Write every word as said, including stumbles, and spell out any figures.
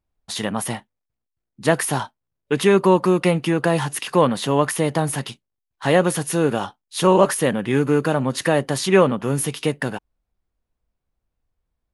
しれません。ジャクサ、宇宙航空研究開発機構の小惑星探査機、はやぶさにが小惑星のリュウグウから持ち帰った資料の分析結果が、